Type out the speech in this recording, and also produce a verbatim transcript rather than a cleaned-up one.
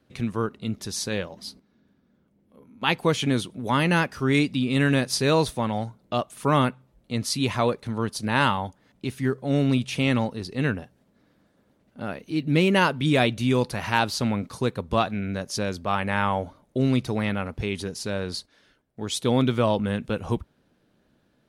convert into sales. My question is, why not create the internet sales funnel up front and see how it converts now if your only channel is internet? Uh, it may not be ideal to have someone click a button that says buy now, only to land on a page that says we're still in development, but hope